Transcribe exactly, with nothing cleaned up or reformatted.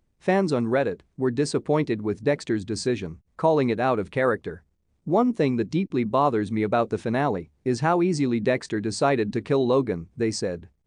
Fans on Reddit were disappointed with Dexter's decision, calling it out of character. "One thing that deeply bothers me about the finale is how easily Dexter decided to kill Logan," they said.